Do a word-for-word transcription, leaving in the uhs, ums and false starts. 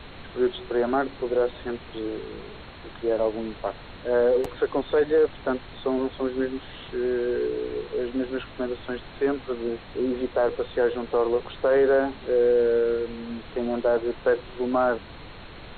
os produtos de pré-amar poderá sempre criar algum impacto. Uh, o que se aconselha, portanto, são, são os mesmos, uh, as mesmas recomendações de sempre, de evitar passear junto à orla costeira, uh, quem andar perto do mar